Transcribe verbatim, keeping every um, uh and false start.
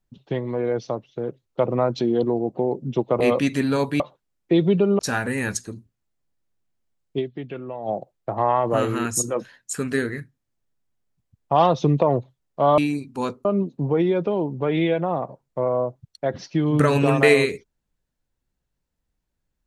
Think मेरे हिसाब से करना चाहिए लोगों को जो कर। एपी ढिल्लों भी एपी ढिल्लों। चाह रहे हैं आजकल। एपी ढिल्लों। हाँ हाँ भाई हाँ, सु, मतलब। सुनते हो क्या? हाँ सुनता हूँ। अ, कि बहुत वही है तो वही है ना। एक्सक्यूज ब्राउन गाना मुंडे। है उस।